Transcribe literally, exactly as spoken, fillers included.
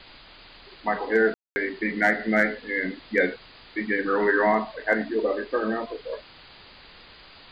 Michael Harris had a big night tonight, and he had a big game earlier on. Like, how do you feel about his turnaround so far?